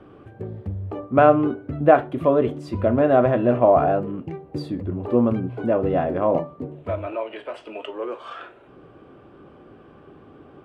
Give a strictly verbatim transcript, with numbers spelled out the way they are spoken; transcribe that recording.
Men det er ikke favorittsykkelen min, jeg vil heller ha en supermotor, men det er jo det jeg vil ha da. Hvem er Norges beste motorblogger?